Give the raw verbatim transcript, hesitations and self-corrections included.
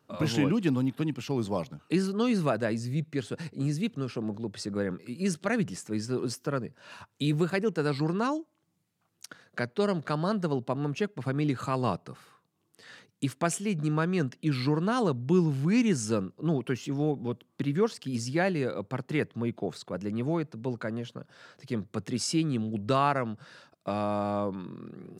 Пришли вот. люди, но никто не пришел из важных. Из, ну, из, да, из ви ай пи-персон. Не из ви ай пи, ну что мы глупости говорим, из правительства, из, из страны. И выходил тогда журнал, которым командовал, по-моему, человек по фамилии Халатов. И в последний момент из журнала был вырезан, ну, то есть его вот переверстки изъяли портрет Маяковского. А для него это было, конечно, таким потрясением, ударом.